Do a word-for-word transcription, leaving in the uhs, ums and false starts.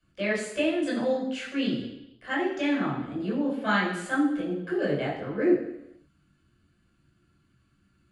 There stands an old tree. Cut it down, and you will find something good at the root.